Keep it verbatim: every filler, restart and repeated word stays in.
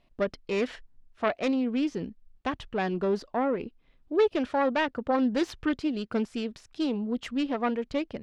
But if, for any reason, that plan goes awry, we can fall back upon this prettily conceived scheme which we have undertaken.